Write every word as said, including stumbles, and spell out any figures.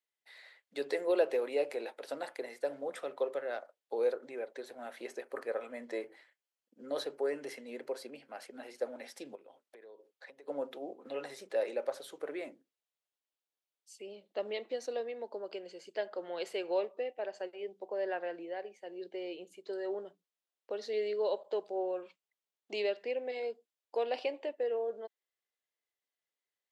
Yo tengo la teoría que las personas que necesitan mucho alcohol para poder divertirse en una fiesta es porque realmente no se pueden desinhibir por sí mismas, sí necesitan un estímulo, pero gente como tú no lo necesita y la pasa súper bien. Sí, también pienso lo mismo, como que necesitan como ese golpe para salir un poco de la realidad y salir de instinto de uno. Por eso yo digo, opto por divertirme con la gente, pero no